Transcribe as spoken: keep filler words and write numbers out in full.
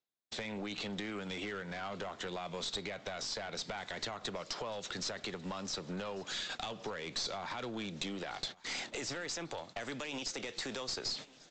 thing we can do in the here and now, Doctor Labos, to get that status back? I talked about twelve consecutive months of no outbreaks. Uh, how do we do that? It's very simple. Everybody needs to get two doses.